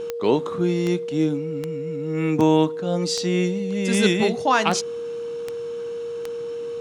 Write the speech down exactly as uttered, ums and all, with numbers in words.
过去已经无共时，就是不换。